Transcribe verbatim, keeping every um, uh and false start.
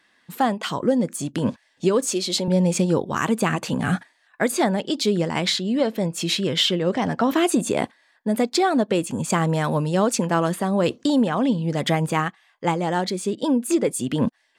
泛讨论的疾病，尤其是身边那些有娃的家庭啊。而且呢，一直以来十一月份其实也是流感的高发季节。那在这样的背景下面，我们邀请到了三位疫苗领域的专家来聊聊这些应季的疾病，